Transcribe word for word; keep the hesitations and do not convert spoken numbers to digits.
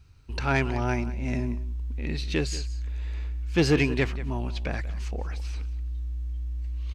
timeline and is just visiting different moments back and forth.